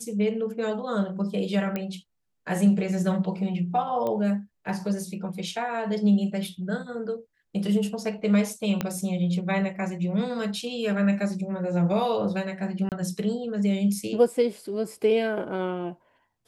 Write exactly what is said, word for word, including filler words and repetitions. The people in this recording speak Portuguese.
se vê no final do ano, porque aí geralmente as empresas dão um pouquinho de folga, as coisas ficam fechadas, ninguém está estudando, então a gente consegue ter mais tempo, assim, a gente vai na casa de uma tia, vai na casa de uma das avós, vai na casa de uma das primas, e a gente se... Vocês, você tem a, a-